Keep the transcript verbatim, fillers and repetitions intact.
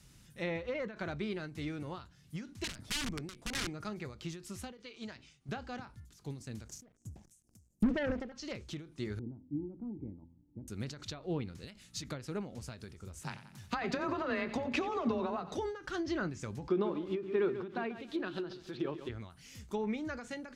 えー、A だから B なんていうのは言ってない。本文にこの因果関係は記述されていない。だからこの選択肢みたいな形で切るっていう風な因果関係のやつめちゃくちゃ多いのでね、しっかりそれも押さえといてください。はい、ということでね、こう今日の動画はこんな感じなんですよ。僕の言ってる具体的な話するよっていうのは、こうみんなが選択